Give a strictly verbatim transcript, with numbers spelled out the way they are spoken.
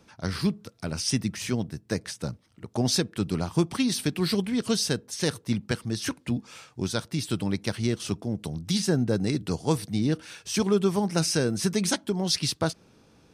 ajoute à la séduction des textes. Le concept de la reprise fait aujourd'hui recette. Certes, il permet surtout aux artistes dont les carrières se comptent en dizaines d'années de revenir sur le devant de la scène. C'est exactement ce qui se passe